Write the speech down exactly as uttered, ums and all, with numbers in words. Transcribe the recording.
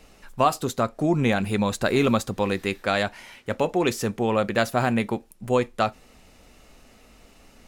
vastustaa kunnianhimoista ilmastopolitiikkaa ja, ja populistisen puolueen pitäisi vähän niin kuin voittaa